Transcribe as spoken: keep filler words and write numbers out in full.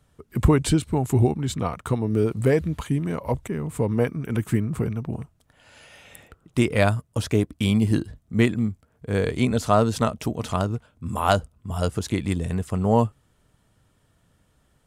på et tidspunkt forhåbentlig snart kommer med. Hvad er den primære opgave for manden eller kvinden for ændrebordet? Det er at skabe enighed mellem øh, enogtredive, snart toogtredive, meget, meget forskellige lande fra Nord